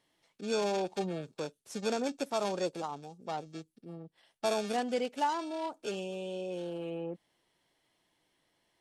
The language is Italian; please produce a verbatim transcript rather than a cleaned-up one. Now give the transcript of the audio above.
Io comunque sicuramente farò un reclamo, guardi, mm, farò un grande reclamo e